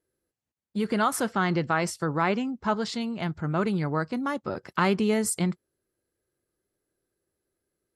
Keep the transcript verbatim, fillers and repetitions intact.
You can also find advice for writing, publishing, and promoting your work in my book, Ideas in